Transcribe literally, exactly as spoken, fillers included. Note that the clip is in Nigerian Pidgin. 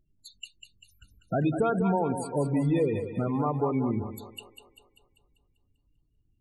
Na the third month of the year, my mama born me.